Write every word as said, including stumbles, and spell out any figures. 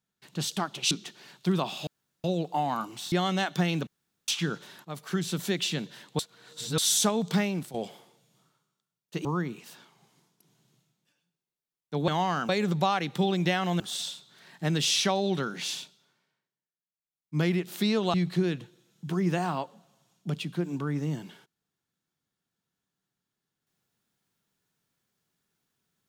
to start to shoot through the whole, whole arms. Beyond that pain, the posture of crucifixion was so painful to breathe. The arm, weight of the body pulling down on this, and the shoulders made it feel like you could breathe out, but you couldn't breathe in.